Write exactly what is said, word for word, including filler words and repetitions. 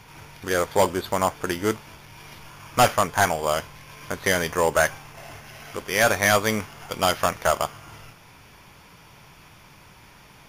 Be able to flog this one off pretty good. No front panel though, that's the only drawback. Got the outer housing, but no front cover.